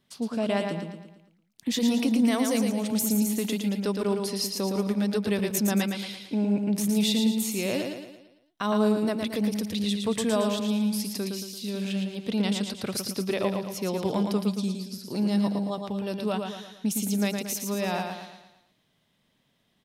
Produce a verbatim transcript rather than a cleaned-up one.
Slúcha radu. Že niekedy naozaj môžeme si myslieť, že ideme dobrou cestou, robíme dobré veci, máme vznešený cieľ, ale napríklad niekto príde, že počúval, že nemusí to ísť, že neprináša to proste dobré ovocie, lebo on to vidí z iného uhla pohľadu a my si ideme aj tak svoje a